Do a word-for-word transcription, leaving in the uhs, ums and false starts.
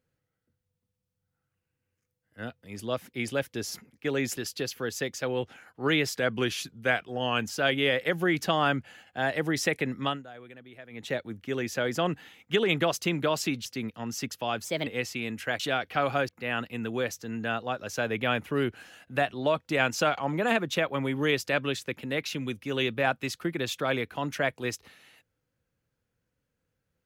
Uh, he's left He's left us, Gillies, this just for a sec, so we'll re-establish that line. So, yeah, every time, uh, every second Monday, we're going to be having a chat with Gilly. So he's on Gilly and Goss, Tim Gossage on six five seven S E N Track, uh, co-host down in the West. And uh, like they say, they're going through that lockdown. So I'm going to have a chat when we re-establish the connection with Gilly about this Cricket Australia contract list.